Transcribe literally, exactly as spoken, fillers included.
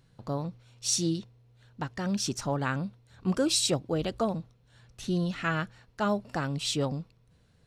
讲是目光是粗人，毋过俗话咧讲，天下九工上，